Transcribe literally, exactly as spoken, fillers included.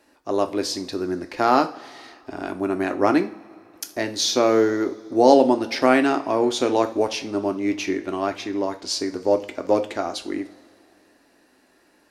I love listening to them in the car uh, when I'm out running. And so while I'm on the trainer, I also like watching them on YouTube, and I actually like to see the vod- vodcast where you